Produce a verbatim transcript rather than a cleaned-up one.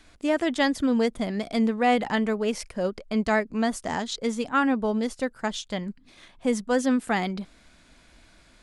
The other gentleman with him, in the red under-waistcoat and dark moustache, is the Honourable Mister Crushton, his bosom friend.